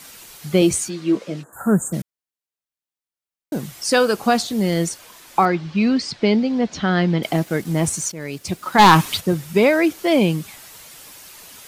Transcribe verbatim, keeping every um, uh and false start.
they see you in person. So the question is, are you spending the time and effort necessary to craft the very thing